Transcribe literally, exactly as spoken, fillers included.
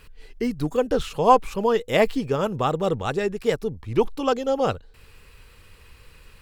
এই দোকানটা সবসময় একই গান বারবার বাজায় দেখে এত বিরক্ত লাগে না আমার!